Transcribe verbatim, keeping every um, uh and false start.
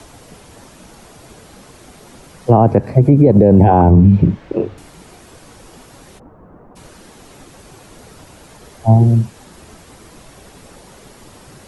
เราอาจจะแค่ขี้เกียจเดินทาง